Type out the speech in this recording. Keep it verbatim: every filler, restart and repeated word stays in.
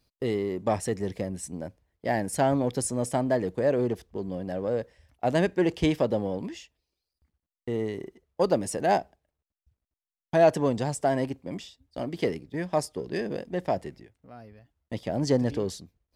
e, bahsedilir kendisinden. Yani sahanın ortasına sandalye koyar, öyle futbolunu oynar. Adam hep böyle keyif adamı olmuş. E, o da mesela hayatı boyunca hastaneye gitmemiş. Sonra bir kere gidiyor, hasta oluyor ve vefat ediyor. Vay be. Mekanı cennet olsun.